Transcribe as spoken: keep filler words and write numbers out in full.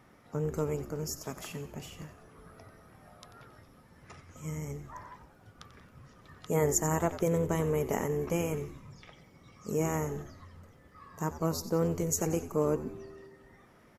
ongoing construction pa siya. Yan. Yan, sa harap din ng bahay may daan din. Yan. Tapos doon din sa likod,